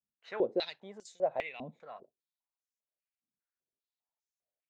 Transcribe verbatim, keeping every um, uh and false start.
其实我记得还第一次吃在海底捞吃到的。